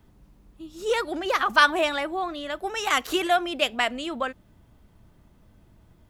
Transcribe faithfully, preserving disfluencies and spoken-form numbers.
เฮียกูไม่อยากฟังเพลงอะไรพวกนี้แล้วกูไม่อยากคิดแล้วมีเด็กแบบนี้อยู่บน